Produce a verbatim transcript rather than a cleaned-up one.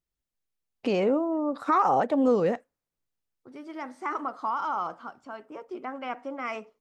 kiểu khó ở trong người á. Ủa, Chứ chứ làm sao mà khó ở, Th- thời tiết thì đang đẹp thế này.